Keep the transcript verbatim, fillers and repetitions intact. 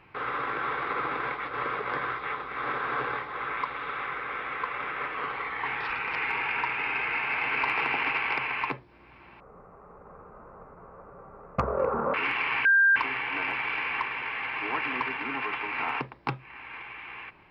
Coordinated universal time.